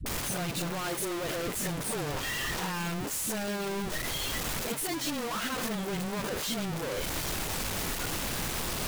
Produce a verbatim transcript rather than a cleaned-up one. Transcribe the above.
sorry, to rise or whether it's going to fall. Um, so essentially what happened with Robert Chambers